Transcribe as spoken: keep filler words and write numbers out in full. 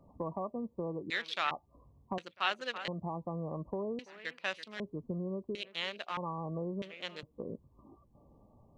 will help ensure that your shop has a positive impact on your employees, your customers, your community, and on our amazing industry.